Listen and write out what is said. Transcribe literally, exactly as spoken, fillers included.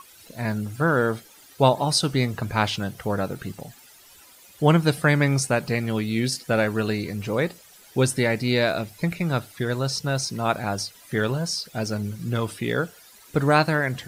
and verve, while also being compassionate toward other people. One of the framings that Daniel used that I really enjoyed was the idea of thinking of fearlessness not as fearless, as in no fear, but rather in